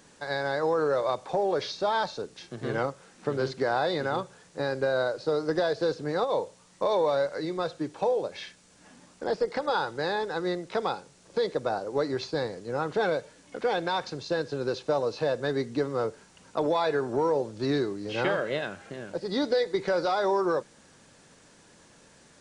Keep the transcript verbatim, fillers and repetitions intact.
and I order a, a Polish sausage, mm-hmm. you know, from mm-hmm. this guy, you know, mm-hmm. and uh, so the guy says to me, oh, oh, uh, you must be Polish. And I said, come on, man, I mean, come on, think about it, what you're saying, you know, I'm trying to, I'm trying to knock some sense into this fellow's head, maybe give him a, a wider world view, you know. Sure, yeah, yeah. I said, you think because I order a